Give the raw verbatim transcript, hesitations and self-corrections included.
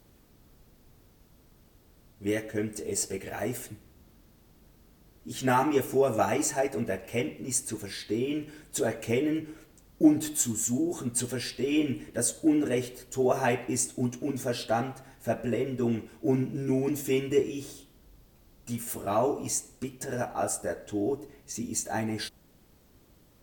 Wer könnte es begreifen? Ich nahm mir vor, Weisheit und Erkenntnis zu verstehen, zu erkennen und zu suchen, zu verstehen, dass Unrecht Torheit ist und Unverstand Verblendung. Und nun finde ich, die Frau ist bitterer als der Tod, sie ist eine